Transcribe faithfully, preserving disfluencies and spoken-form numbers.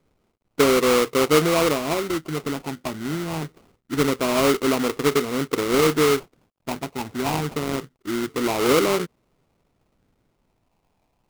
pero todo fue muy agradable, y como que la compañía, y se notaba el, el amor que se tenían entre ellos, tanta confianza, y pues la abuela